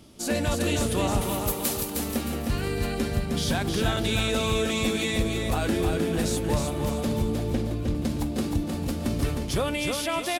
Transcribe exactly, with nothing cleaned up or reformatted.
C'est notre histoire. Chaque lundi, Olivier allume l'espoir. Johnny chantait